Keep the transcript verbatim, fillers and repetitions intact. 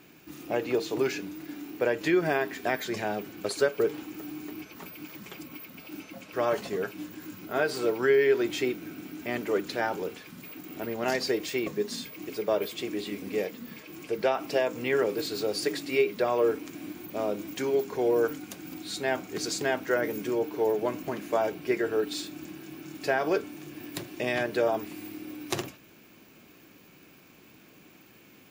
ideal solution. But I do ha actually have a separate product here. Now, this is a really cheap Android tablet. I mean, when I say cheap, it's it's about as cheap as you can get. The DotTab Nero. This is a sixty-eight dollar uh, dual core snap. It's a Snapdragon dual core one point five gigahertz tablet, and um,